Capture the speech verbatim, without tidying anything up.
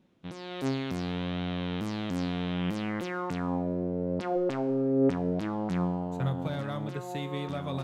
So don't play around with the C V level.